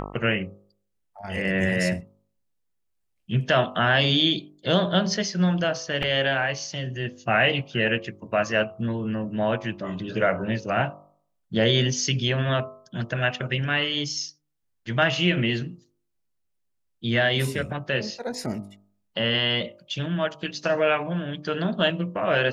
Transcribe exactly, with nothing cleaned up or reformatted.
por aí. Ah, é bem É, recente. então, aí, eu, eu não sei se o nome da série era Ice and the Fire, que era, tipo, baseado no, no mod do- dos dragões lá. E aí eles seguiam uma, uma temática bem mais de magia mesmo. E aí o que Sim. É acontece? interessante. É, tinha um mod que eles trabalhavam muito, eu não lembro qual era,